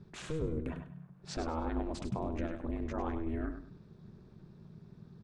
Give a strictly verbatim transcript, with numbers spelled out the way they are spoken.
Food, said I, almost apologetically, and drawing near.